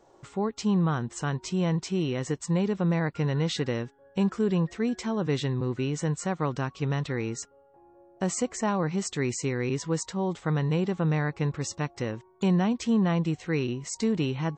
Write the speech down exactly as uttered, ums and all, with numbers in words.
fourteen months on T N T as its Native American initiative, including three television movies and several documentaries. A six-hour history series was told from a Native American perspective. In nineteen ninety-three, Studi had